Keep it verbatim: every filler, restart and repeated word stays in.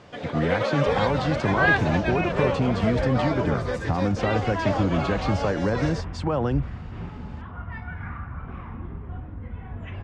Reactions, allergies to lidocaine or the proteins used in Juvederm. Common side effects include injection site redness, swelling,